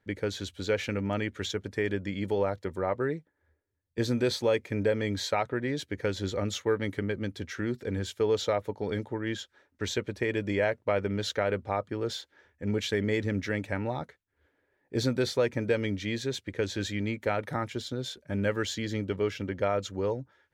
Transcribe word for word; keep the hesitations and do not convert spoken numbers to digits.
because his possession of money precipitated the evil act of robbery? Isn't this like condemning Socrates because his unswerving commitment to truth and his philosophical inquiries precipitated the act by the misguided populace in which they made him drink hemlock? Isn't this like condemning Jesus because his unique God consciousness and never ceasing devotion to God's will